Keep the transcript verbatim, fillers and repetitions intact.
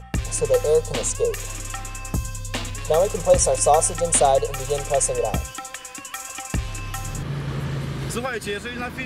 so that air can escape. Now we can place our sausage inside and begin pressing it out.